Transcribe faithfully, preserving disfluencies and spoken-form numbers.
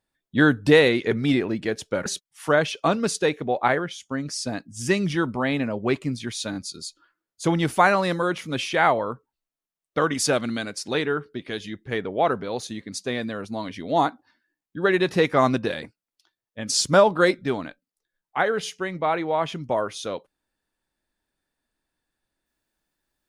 your day immediately gets better. Fresh, unmistakable Irish Spring scent zings your brain and awakens your senses. So when you finally emerge from the shower thirty-seven minutes later, because you pay the water bill so you can stay in there as long as you want, you're ready to take on the day and smell great doing it. Irish Spring Body Wash and Bar Soap.